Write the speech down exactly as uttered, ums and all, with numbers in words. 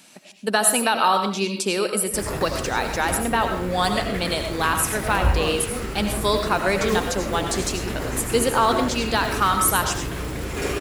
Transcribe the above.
The best thing about Olive and June too is it's a quick dry. It dries in about one minute, lasts for five days, and full coverage in up to one to two coats. Visit olive and june dot com slash